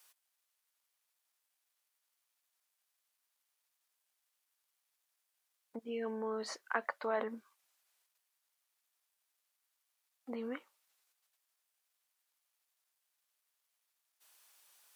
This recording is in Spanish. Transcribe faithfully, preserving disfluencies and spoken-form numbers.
Digamos, actual. Dime.